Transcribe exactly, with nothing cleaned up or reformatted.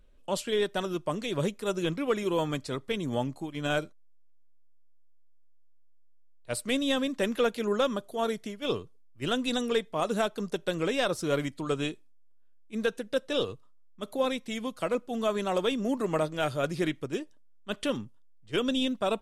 Australia தனது பங்கை வகிக்கிறது என்று வெளியுறவு அமைச்சர் பெனி வாங் கூறினார். டஸ்மேனியாவின் தென்கிழக்கில் உள்ள மெக்வாரி தீவில் விலங்கினங்களை பாதுகாக்கும் திட்டங்களை அரசு அறிவித்துள்ளது. இந்த திட்டத்தில் மெக்வாரி தீவு கடல் பூங்காவின் அளவை மூன்று மடங்காக அதிகரிப்பது மற்றும் ஜெர்மனியின் பரப்பு